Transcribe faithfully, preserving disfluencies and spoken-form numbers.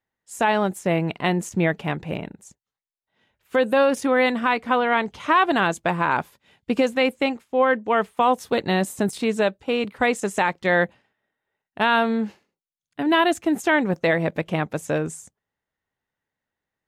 silencing, and smear campaigns. For those who are in high color on Kavanaugh's behalf, because they think Ford bore false witness since she's a paid crisis actor, um, I'm not as concerned with their hippocampuses.